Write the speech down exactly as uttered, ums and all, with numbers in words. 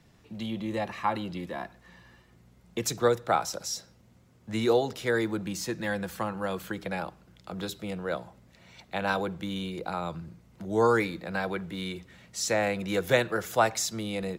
Do you do that? How do you do that? It's a growth process. The old Carey would be sitting there in the front row freaking out. I'm just being real. And I would be um, worried, and I would be saying the event reflects me, and it